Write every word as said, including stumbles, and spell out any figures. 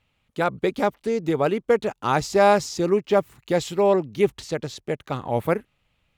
کیٛاہ بیٚکہِ ہفتہٕ دِوالی پٮ۪ٹھ آسیا cello chef casserole gift seats پٮ۪ٹھ کانٛہہ آفر؟